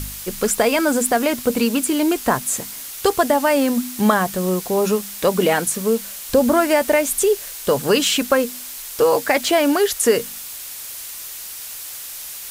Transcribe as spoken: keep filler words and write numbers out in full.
и постоянно заставляют потребителя метаться, то подавая им матовую кожу, то глянцевую, то брови отрасти, то выщипай, то качай мышцы.